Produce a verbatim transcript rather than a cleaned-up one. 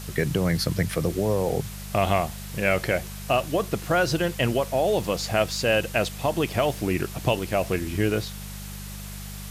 Look at doing something for the world. Uh-huh. Yeah, okay. Uh, what the president and what all of us have said as public health leader, uh, public health leaders, you hear this?